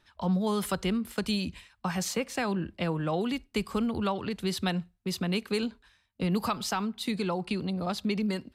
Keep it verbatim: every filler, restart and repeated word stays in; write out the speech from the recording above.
område for dem, fordi at have sex er jo, er jo lovligt. Det er kun ulovligt, hvis man, hvis man ikke vil. Nu kom samtykkelovgivningen også midt imellem,